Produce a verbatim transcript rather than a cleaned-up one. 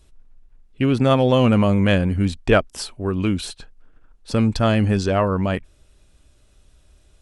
He was not alone among men whose depths were loosed. Sometime his hour might